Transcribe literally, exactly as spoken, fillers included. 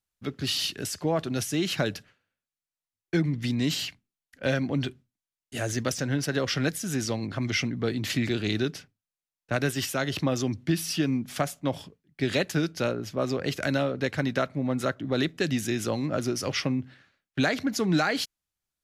wirklich äh, scored. Und das sehe ich halt irgendwie nicht. Ähm, und ja, Sebastian Hoeneß hat ja auch schon letzte Saison, haben wir schon über ihn viel geredet. Da hat er sich, sage ich mal, so ein bisschen fast noch gerettet. Das war so echt einer der Kandidaten, wo man sagt, überlebt er die Saison? Also ist auch schon vielleicht mit so einem leichten